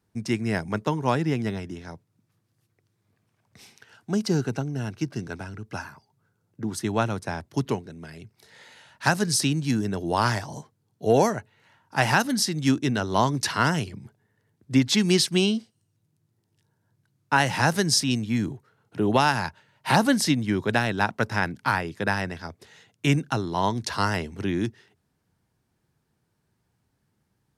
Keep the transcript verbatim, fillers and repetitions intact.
จริงๆเนี่ยมันต้องร้อยเรียงยังไงดีครับไม่เจอกันตั้งนานคิดถึงกันบ้างหรือเปล่าดูซิว่าเราจะพูดตรงกันไหม Haven't seen you in a while or I haven't seen you in a long time Did you miss me I haven't seen you หรือว่า haven't seen you ก็ได้ละประธาน I ก็ได้นะครับ in a long time หรือ